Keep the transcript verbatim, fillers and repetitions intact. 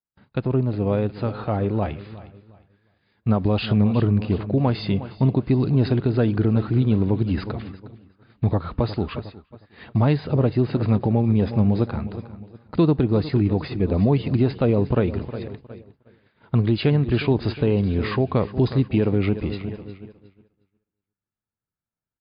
который называется High Life. На блошином рынке в Кумаси он купил несколько заигранных виниловых дисков. Ну как их послушать? Майс обратился к знакомому местному музыканту. Кто-то пригласил его к себе домой, где стоял проигрыватель. Англичанин пришел в состояние шока после первой же песни.